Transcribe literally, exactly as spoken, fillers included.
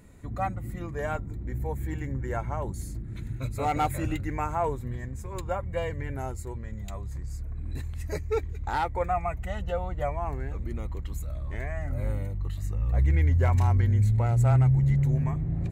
You can't feel the earth before feeling their house. So I'm feeling my house, man. So that guy, man, has so many houses. Ako na makeja huyo jamaa, man. Bina kotu sawa. Yeah, eh, kotu sawa. Lakini ni jamaa ameni inspire sana kujituma.